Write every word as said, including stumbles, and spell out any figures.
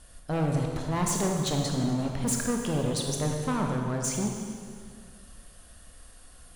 Oh, that placid old gentleman in the Episcopal gaiters was their father, was he?